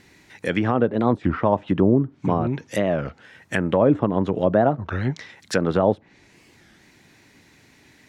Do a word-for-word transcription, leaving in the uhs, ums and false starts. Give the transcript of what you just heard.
Wir haben das in unserer Schaft getan, mit mhm. er, ein Teil von unseren Arbeiter. Okay. Ich sage das selbst.